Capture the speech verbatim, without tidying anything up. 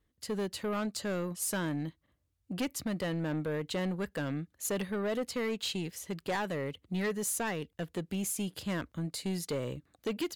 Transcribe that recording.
To the Toronto Sun, Gitxmeden member Jen Wickham said hereditary chiefs had gathered near the site of the B C camp on Tuesday. The Gitxmeden